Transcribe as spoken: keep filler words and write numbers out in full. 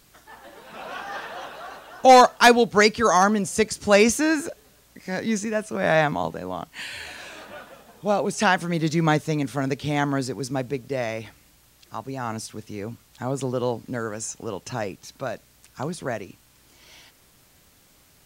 Or I will break your arm in six places. You see, that's the way I am all day long. Well, it was time for me to do my thing in front of the cameras. It was my big day. I'll be honest with you. I was a little nervous, a little tight, but I was ready.